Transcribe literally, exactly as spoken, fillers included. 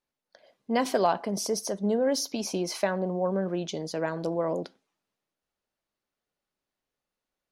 "Nephila" consists of numerous species found in warmer regions around the world.